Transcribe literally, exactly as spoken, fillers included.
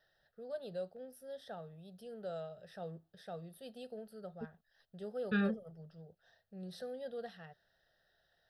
如果你的工资少于一定的少少于最低工资的话，你就会有各种嗯的补助。你生越多的孩